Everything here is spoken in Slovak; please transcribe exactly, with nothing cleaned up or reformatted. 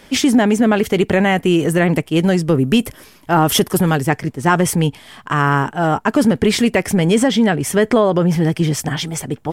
Išli sme, my sme mali vtedy prenajatý, zdravím, taký jednoizbový byt, všetko sme mali zakryté závesmi a ako sme prišli, tak sme nezažínali svetlo, lebo my sme takí, že snažíme sa byť